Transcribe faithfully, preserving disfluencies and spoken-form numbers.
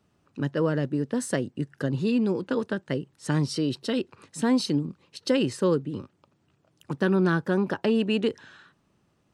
またわらび歌祭ゆっかにひの歌歌ったい三子しちゃい三子のしちゃいそうびん歌のなあかんかあいびる